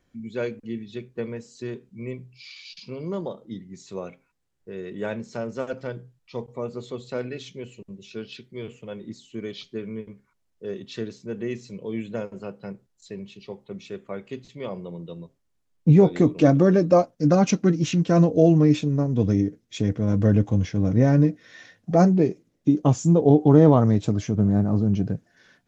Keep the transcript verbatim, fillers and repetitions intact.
güzel gelecek demesinin şununla mı ilgisi var? Ee, yani sen zaten çok fazla sosyalleşmiyorsun, dışarı çıkmıyorsun, hani iş süreçlerinin e, içerisinde değilsin. O yüzden zaten senin için çok da bir şey fark etmiyor anlamında mı? Yok Böyle yok, yani yorumluyorsun. böyle da, daha çok böyle iş imkanı olmayışından dolayı şey yapıyorlar, böyle konuşuyorlar. Yani ben de e, aslında o, oraya varmaya çalışıyordum yani az önce de.